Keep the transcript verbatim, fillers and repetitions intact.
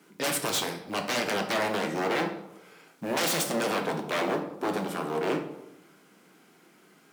έφτασε να πάει και να πάρει ένα γύρο μέσα στην έδρα του αντιπάλου, που ήταν το φαβορί,